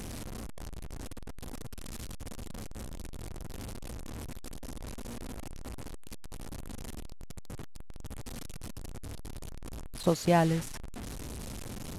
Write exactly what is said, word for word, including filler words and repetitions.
sociales,